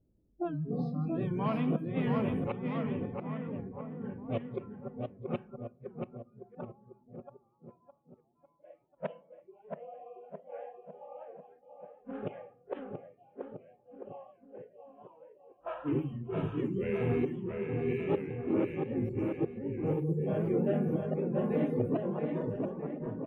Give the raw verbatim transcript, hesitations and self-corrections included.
Sunday morning, Sunday morning, Sunday morning,